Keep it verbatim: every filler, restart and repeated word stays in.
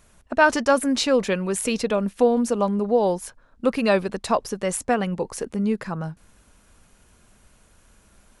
About a dozen children were seated on forms along the walls, looking over the tops of their spelling books at the newcomer.